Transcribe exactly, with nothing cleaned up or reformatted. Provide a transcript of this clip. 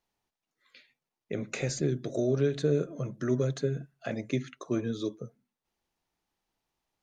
Im Kessel brodelte und blubberte eine giftgrüne Suppe.